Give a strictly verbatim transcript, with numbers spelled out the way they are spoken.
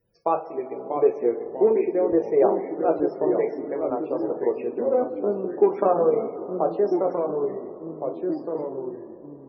spațiile din unde se pun și de unde se iau. În acest context suntem în această procedură. În cursul anului acesta, anului acesta, anului